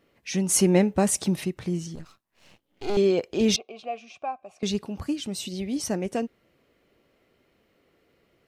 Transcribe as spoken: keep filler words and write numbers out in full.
je ne sais même pas ce qui me fait plaisir. Et, et, je, et je la juge pas parce que j'ai compris, je me suis dit oui, ça m'étonne.